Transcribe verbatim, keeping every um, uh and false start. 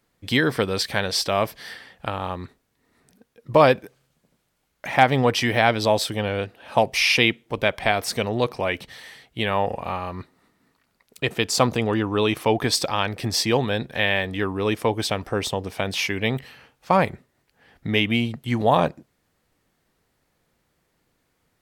gear for this kind of stuff. Um, but having what you have is also going to help shape what that path's going to look like. You know, um, if it's something where you're really focused on concealment and you're really focused on personal defense shooting, fine. Maybe you want